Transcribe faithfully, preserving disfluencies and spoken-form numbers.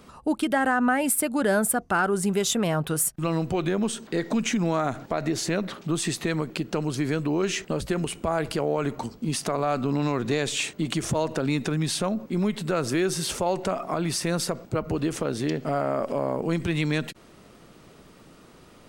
o que dará mais segurança para os investimentos. Nós não podemos é, continuar padecendo do sistema que estamos vivendo hoje. Nós temos parque eólico instalado no Nordeste e que falta linha de transmissão e muitas das vezes falta a licença para poder fazer a, a, o empreendimento.